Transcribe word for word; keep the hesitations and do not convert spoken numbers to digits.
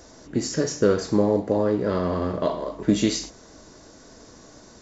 besides the small boy uh uh which is